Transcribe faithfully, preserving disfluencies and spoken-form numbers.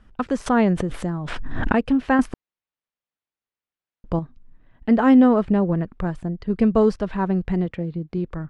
of the science itself, I confess that, and I know of no one at present who can boast of having penetrated deeper.